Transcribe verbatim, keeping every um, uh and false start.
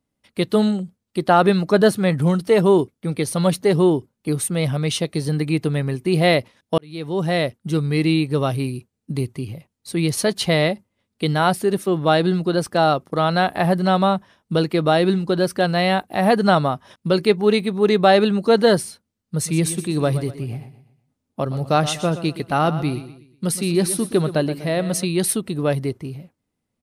کہ تم کتاب مقدس میں ڈھونڈتے ہو کیونکہ سمجھتے ہو کہ اس میں ہمیشہ کی زندگی تمہیں ملتی ہے، اور یہ وہ ہے جو میری گواہی دیتی ہے۔ سو یہ سچ ہے کہ نہ صرف بائبل مقدس کا پرانا عہد نامہ بلکہ بائبل مقدس کا نیا عہد نامہ بلکہ پوری کی پوری بائبل مقدس مسیح یسوع کی گواہی دیتی ہے، اور مکاشفہ کی کتاب بھی مسیح یسوع کے متعلق ہے، مسیح یسوع کی گواہی دیتی ہے۔